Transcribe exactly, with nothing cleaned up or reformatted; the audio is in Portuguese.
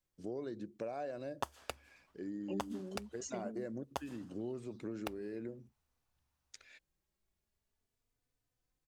vôlei de praia, né? E uhum, correr na areia é muito perigoso para o joelho.